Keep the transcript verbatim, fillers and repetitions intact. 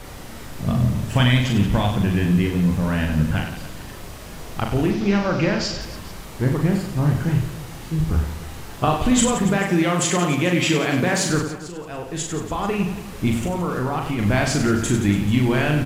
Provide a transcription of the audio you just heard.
uh, financially profited in dealing with Iran in the past. I believe we have our guest. We have our guest? All right, great. Super. Uh, please welcome back to the Armstrong and Getty Show, Ambassador Faisal El-Istrabadi, the former Iraqi ambassador to the U N.